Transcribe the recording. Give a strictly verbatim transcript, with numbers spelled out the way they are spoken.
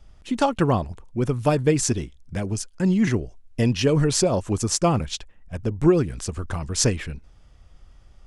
She talked to Ronald with a vivacity that was unusual, and Jo herself was astonished at the brilliance of her conversation.